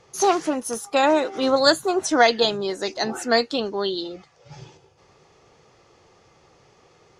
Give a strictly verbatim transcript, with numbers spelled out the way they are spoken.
San Francisco, we were listening to reggae music and smoking weed.